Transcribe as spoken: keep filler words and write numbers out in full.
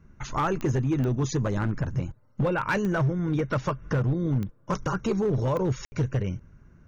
अफ़आल के जरिए लोगों से बयान कर दें। वलअल्लहुम यतफक्करून, और ताकि वो गौर व फिक्र करें।